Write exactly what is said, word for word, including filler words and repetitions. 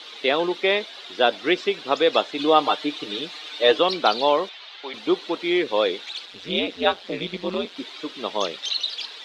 তেওঁলোকে যাদৃচ্ছিকভাৱে বাছি লোৱা মাটিখিনি এজন ডাঙৰ উদ্যোগপতিৰ হয়, যিয়ে ইয়াক এৰি দিবলৈ ইচ্ছুক নহয়।